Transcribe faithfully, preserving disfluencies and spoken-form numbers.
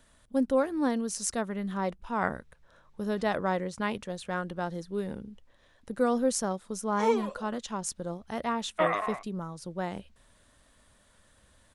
When Thornton Lyne was discovered in Hyde Park, with Odette Rider's nightdress round about his wound, the girl herself was lying in a cottage hospital at Ashford, fifty miles away.